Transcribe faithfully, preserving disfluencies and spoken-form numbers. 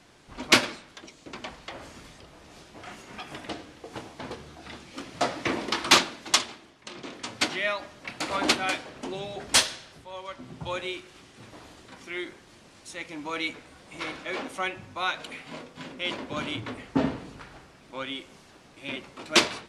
Gel, contact, low, forward, body, through, second body, head out the front, back, head, body, body, head, twice.